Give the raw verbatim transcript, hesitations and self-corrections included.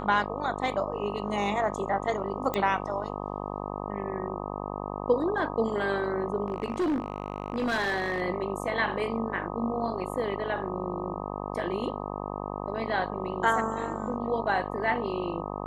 Bà cũng là thay đổi nghề hay là chỉ là thay đổi lĩnh vực làm thôi? À, cũng là cùng là dùng tiếng Trung, nhưng mà mình sẽ làm bên mảng thu mua. Ngày xưa thì tôi làm trợ lý, còn bây giờ thì mình À. sang mảng thu mua. Và thực ra thì